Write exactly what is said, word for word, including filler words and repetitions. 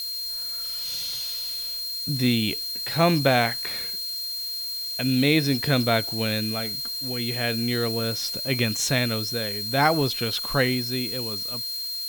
the comeback, amazing comeback win, like what you had in your list against San Jose. That was just crazy. It was a